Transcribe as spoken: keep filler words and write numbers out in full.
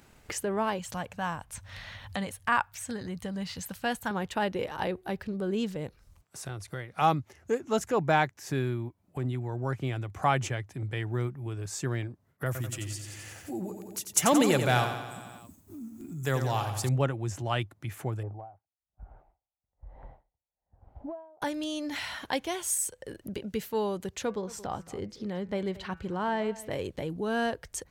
the rice like that, and it's absolutely delicious. The first time I tried it, I, I couldn't believe it. Sounds great. Um, let's go back to when you were working on the project in Beirut with the Syrian refugees. Tell, Tell me about, about their, their lives, lives and what it was like before they left. Well, I mean, I guess b- before the trouble started, you know, they lived happy lives, they, they worked.